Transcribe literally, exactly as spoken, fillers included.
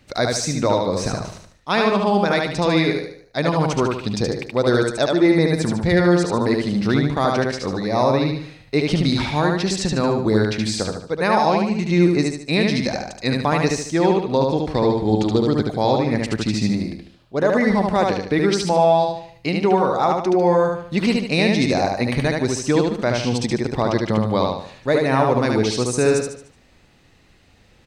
I've seen it all go south. I own a home, and I can tell you, I know how much work it can take. Whether it's everyday maintenance and repairs or making dream projects a reality, it can be hard just to know where to start. But now all you need to do is Angie that and find a skilled local pro who will deliver the quality and expertise you need. Whatever your home project, big or small, indoor or outdoor, you can Angie that and connect with skilled professionals to get the project done well. Right now, what my wish list is,